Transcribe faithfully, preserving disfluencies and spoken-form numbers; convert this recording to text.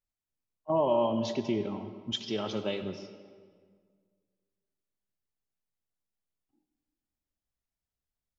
اه، آه، مش كتير، اه مش كتير، عشر دقايق بس.